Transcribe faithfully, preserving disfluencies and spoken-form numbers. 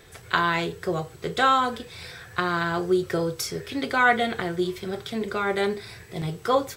I go out with the dog. Uh, we go to kindergarten. I leave him at kindergarten. Then I go to